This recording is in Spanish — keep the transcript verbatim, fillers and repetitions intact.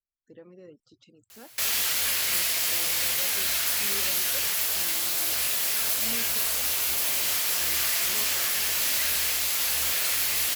pirámide de Chichén Itzá. Este, muy bonito y mucho.